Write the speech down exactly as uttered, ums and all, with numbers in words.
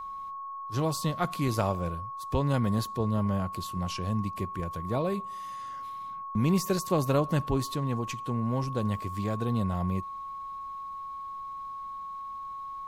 Že vlastne, aký je záver? Spĺňame, nespĺňame, aké sú naše handicapy a tak ďalej. Ministerstvo a zdravotné poisťovne voči k tomu môžu dať nejaké vyjadrenie námiet.